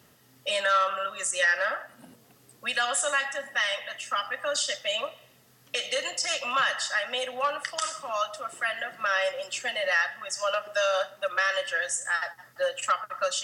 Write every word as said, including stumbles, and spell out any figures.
in um, Louisiana. We'd also like to thank the Tropical Shipping. It didn't take much. I made one phone call to a friend of mine in Trinidad, who is one of the, the managers at the Tropical